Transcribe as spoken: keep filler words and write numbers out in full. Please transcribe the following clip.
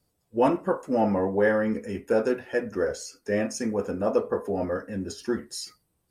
One performer wearing a feathered headdress dancing with another performer in the streets.